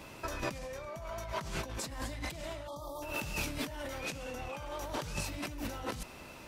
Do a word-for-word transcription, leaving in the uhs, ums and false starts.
찾을게요. 기다려줘요. 지금 더